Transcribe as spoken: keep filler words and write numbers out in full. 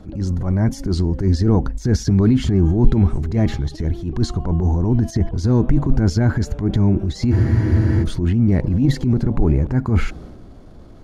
із дванадцяти золотих зірок. Це символічний вотум вдячності архієпископа Богородиці за опіку та захист протягом усіх служіння Львівській митрополії, а також